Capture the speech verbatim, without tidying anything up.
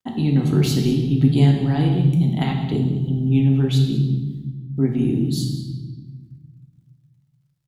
At university, he began writing and acting in university reviews.